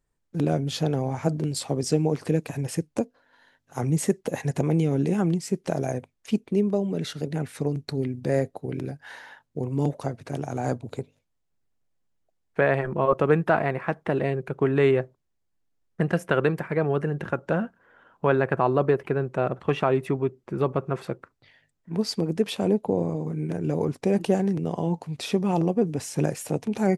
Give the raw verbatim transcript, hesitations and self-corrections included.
لا مش انا، هو حد من صحابي، زي ما قلت لك احنا ستة. عاملين ستة، احنا تمانية ولا ايه؟ عاملين ست العاب، في اتنين بقى هم اللي شغالين على الفرونت والباك وال... والموقع بتاع الالعاب وكده. فاهم. اه طب انت يعني حتى الان ككليه، انت استخدمت حاجه من المواد اللي انت خدتها، ولا كانت على الابيض كده انت بتخش على اليوتيوب وتظبط نفسك؟ بص ما اكدبش عليك و... لو قلت لك يعني ان اه كنت شبه على الابيض، بس لا استخدمت حاجات